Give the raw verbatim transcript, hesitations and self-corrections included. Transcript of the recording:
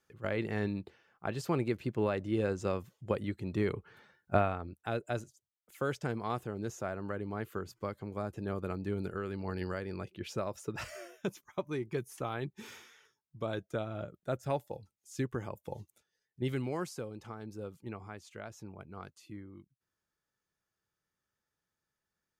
right? And I just want to give people ideas of what you can do. Um, as, as first-time author on this side, I'm writing my first book. I'm glad to know that I'm doing the early morning writing like yourself. So that, that's probably a good sign. But uh, that's helpful, super helpful. And even more so in times of, you know, high stress and whatnot, to